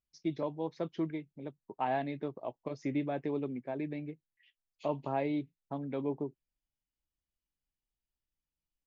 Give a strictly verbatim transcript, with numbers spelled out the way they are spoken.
उसकी जॉब वॉब सब छूट गई, मतलब आया नहीं तो ऑफकोर्स सीधी बात है वो लोग निकाल ही देंगे। अब भाई हम लोगों को